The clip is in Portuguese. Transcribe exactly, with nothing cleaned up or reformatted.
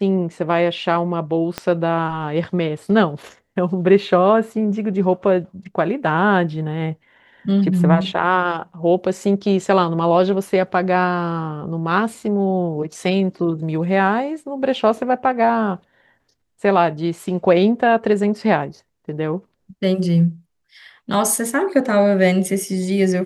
assim, você vai achar uma bolsa da Hermès. Não, é um brechó, assim, digo, de roupa de qualidade, né? Tipo, você vai Uhum. achar roupa assim que, sei lá, numa loja você ia pagar no máximo oitocentos mil reais, no brechó você vai pagar, sei lá, de cinquenta a trezentos reais, entendeu? Entendi. Nossa, você sabe que eu tava vendo isso esses dias? Eu